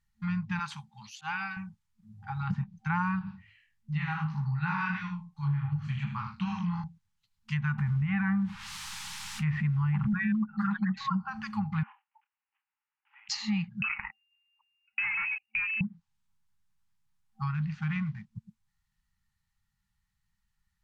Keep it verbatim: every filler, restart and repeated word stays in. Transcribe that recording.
a la sucursal, a la central, llenar un formulario, coger un ficho para el turno, que te atendieran, que si no hay red, es bastante complejo. Sí. Ahora es diferente.